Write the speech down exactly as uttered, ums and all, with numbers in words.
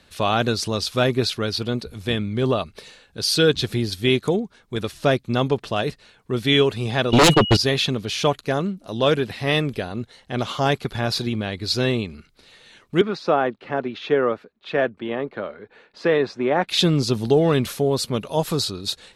fired as Las Vegas resident Vem Miller. A search of his vehicle with a fake number plate revealed he had illegal possession of a shotgun, a loaded handgun and a high-capacity magazine. Riverside County Sheriff Chad Bianco says the actions of law enforcement officers